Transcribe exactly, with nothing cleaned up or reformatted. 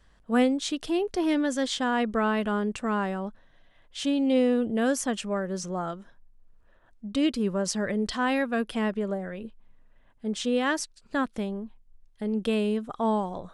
When she came to him as a shy bride on trial, she knew no such word as love. Duty was her entire vocabulary, and she asked nothing and gave all.